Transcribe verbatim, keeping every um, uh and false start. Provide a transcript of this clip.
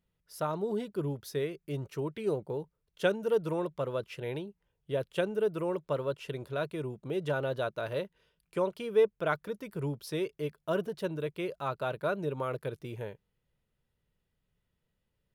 सामूहिक रूप से इन चोटियों को चंद्रद्रोण पर्वतश्रेणी या चंद्रद्रोण पर्वत श्रृंखला के रूप में जाना जाता है क्योंकि वे प्राकृतिक रूप से एक अर्धचंद्र के आकार का निर्माण करती हैं।